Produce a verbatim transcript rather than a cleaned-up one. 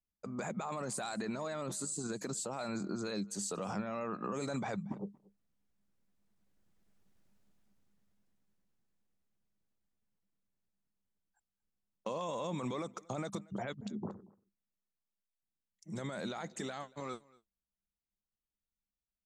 بحب عمرو سعد ان هو يعمل مسلسل زي كده الصراحه، انا زعلت الصراحه، انا الراجل ده انا بحبه. اه اه، ما انا بقول لك انا كنت بحب. انما العك اللي عمله